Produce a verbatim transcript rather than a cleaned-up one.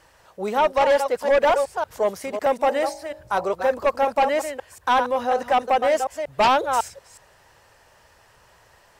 We have various stakeholders from seed companies, agrochemical companies, animal health companies, banks,